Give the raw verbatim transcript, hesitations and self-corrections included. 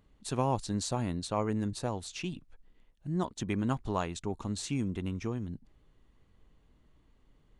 of art and science are in themselves cheap, and not to be monopolised or consumed in enjoyment.